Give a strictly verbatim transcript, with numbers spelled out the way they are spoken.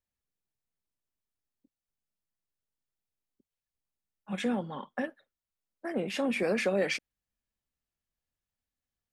哦，这样吗？哎，那你上学的时候也是